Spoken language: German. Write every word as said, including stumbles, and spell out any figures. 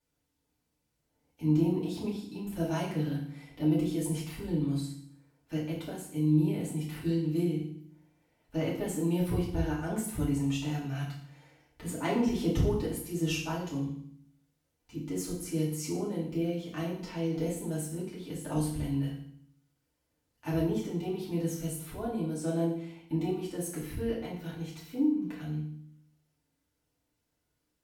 in denen ich mich ihm verweigere, damit ich es nicht fühlen muss, weil etwas in mir es nicht fühlen will, weil etwas in mir furchtbare Angst vor diesem Sterben hat. Das eigentliche Tote ist diese Spaltung, die Dissoziation, in der ich einen Teil dessen, was wirklich ist, ausblende. Aber nicht, indem ich mir das fest vornehme, sondern indem ich das Gefühl einfach nicht finden kann.